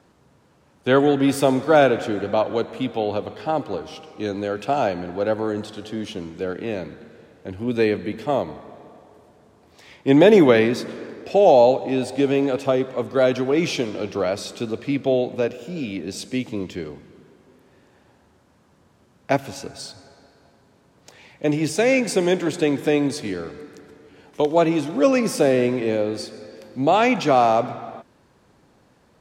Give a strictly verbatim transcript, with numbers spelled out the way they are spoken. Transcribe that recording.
There will be some gratitude about what people have accomplished in their time in whatever institution they're in and who they have become. In many ways, Paul is giving a type of graduation address to the people that he is speaking to. Ephesus. And he's saying some interesting things here, but what he's really saying is, my job